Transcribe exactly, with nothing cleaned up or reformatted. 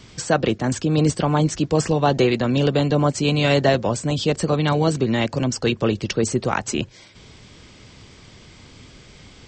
Sa britanskim ministrom vanjskih poslova Davidom Milibandom ocijenio je da je Bosna i Hercegovina u ozbiljnoj ekonomskoj i političkoj situaciji.